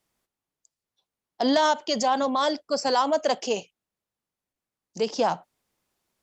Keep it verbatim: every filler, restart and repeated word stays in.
اللہ آپ کے جان و مال کو سلامت رکھے. دیکھیے آپ